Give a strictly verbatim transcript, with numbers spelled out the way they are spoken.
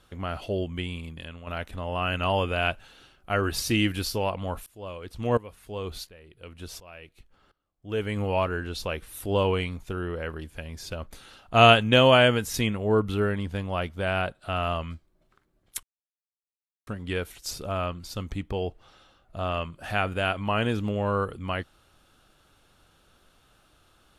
my whole being. And when I can align all of that, I receive just a lot more flow. It's more of a flow state of just like living water, just like flowing through everything. So, uh, no, I haven't seen orbs or anything like that. Um, different gifts. Um, some people, um, have that. Mine is more my